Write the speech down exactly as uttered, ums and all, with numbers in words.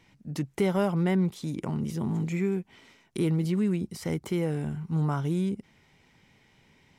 de terreur même, qui, en me disant « Mon Dieu !» Et elle me dit « Oui, oui, ça a été euh, mon mari. »